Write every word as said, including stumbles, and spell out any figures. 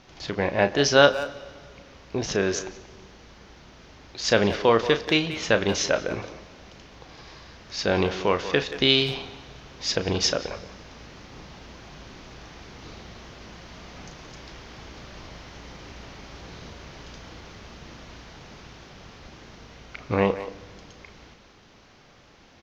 So we're going to add this up. This is seventy-four fifty, seventy-seven. seventy-four fifty, seventy-seven. Right.